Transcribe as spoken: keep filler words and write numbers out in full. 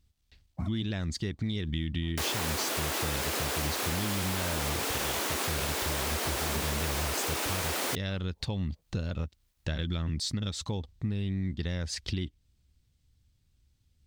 Green Landscaping erbjuder ju tjänster för exempelvis kommuner och privata företag för parker, tomter, däribland snöskottning, gräsklipp,